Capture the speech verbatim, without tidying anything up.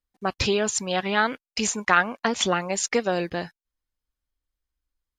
Matthäus Merian diesen Gang als langes Gewölbe.